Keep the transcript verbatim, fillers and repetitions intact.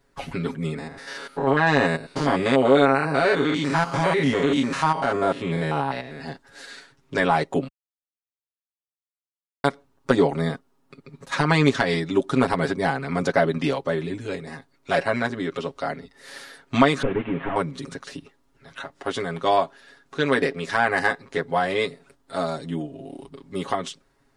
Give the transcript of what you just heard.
ยุคนี้นะเพราะว่าสมัยนี้บอกว่านะเอ้ยอินข้าวให้เดี๋ยวอินข้าวกันมาถึงในไลน์นะฮะในไลน์กลุ่มประโยคเนี่ยถ้าไม่มีใครลุกขึ้นมาทำอะไรสักอย่างนะมันจะกลายเป็นเดี่ยวไปเรื่อยๆนะฮะหลายท่านน่าจะมีประสบการณ์นี้ไม่เคยได้กินข้าวจริงๆสักทีนะครับเพราะฉะนั้นก็เพื่อนวัยเด็กมีค่านะฮะเก็บไว้เอ่ออยู่มีความ